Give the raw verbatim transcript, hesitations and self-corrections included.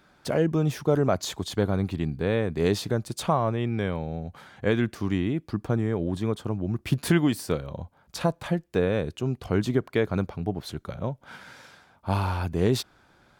짧은 휴가를 마치고 집에 가는 길인데 네 시간째 차 안에 있네요. 애들 둘이 불판 위에 오징어처럼 몸을 비틀고 있어요. 차 탈 때 좀 덜 지겹게 가는 방법 없을까요? 아, 네 시...